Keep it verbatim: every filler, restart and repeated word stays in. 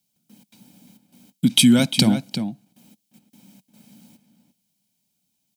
Tu attends. Tu attends.